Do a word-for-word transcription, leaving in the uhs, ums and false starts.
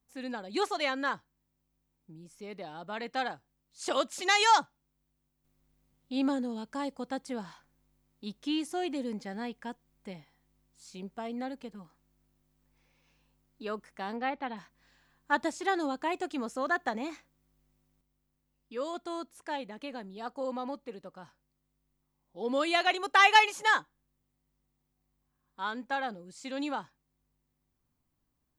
するならよそでやんな。店で暴れたら承知しないよ。今の若い子たちは生き急いでるんじゃないかって心配になるけど、よく考えたらあたしらの若い時もそうだったね。妖刀使いだけが都を守ってるとか思い上がりも大概にしな。あんたらの後ろには